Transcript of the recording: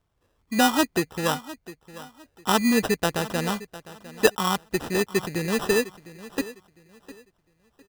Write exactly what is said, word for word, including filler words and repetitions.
بہت دکھ ہوا۔ اب مجھے پتا چلا کہ آپ پچھلے کچھ دنوں سے